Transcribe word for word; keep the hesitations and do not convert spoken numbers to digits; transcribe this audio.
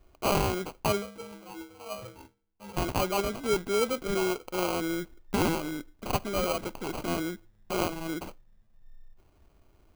and I and I wanted to do with me in um, technological education and